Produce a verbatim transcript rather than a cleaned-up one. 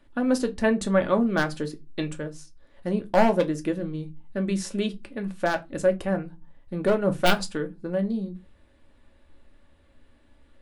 I must attend to my own master's interests, and eat all that is given me, and be sleek and fat as I can, and go no faster than I need."